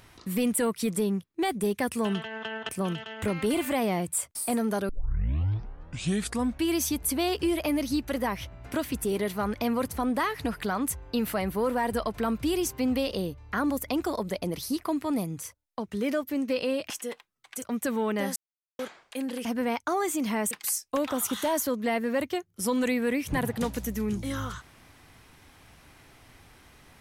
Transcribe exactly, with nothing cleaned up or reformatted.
Vind ook je ding met Decathlon. Probeer vrij uit. En omdat ook... Geeft Lampiris je twee uur energie per dag. Profiteer ervan en word vandaag nog klant. Info en voorwaarden op lampiris punt b e. Aanbod enkel op de energiecomponent. Op lidl punt b e om te wonen. Hebben wij alles in huis. Ook als je thuis wilt blijven werken, zonder uw rug naar de knoppen te doen. Ja.